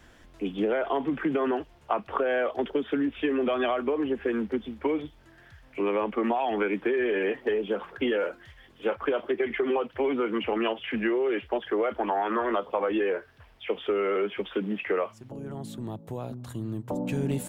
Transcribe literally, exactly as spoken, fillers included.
je dirais un peu plus d'un an. Après, entre celui-ci et mon dernier album, j'ai fait une petite pause. J'en avais un peu marre en vérité et, et j'ai repris, euh, j'ai repris après quelques mois de pause. Je me suis remis en studio et je pense que ouais, pendant un an, on a travaillé sur ce, sur ce disque-là. C'est brûlant sous ma poitrine pour que les